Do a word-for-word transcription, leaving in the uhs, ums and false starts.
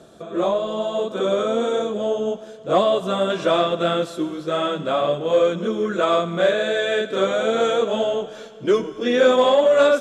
Planterons dans un jardin, sous un arbre, nous la mettrons, nous prierons la